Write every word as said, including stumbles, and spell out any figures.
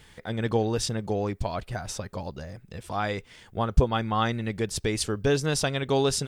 I'm going to go listen to goalie podcasts like all day. If I want to put my mind in a good space for business, I'm going to go listen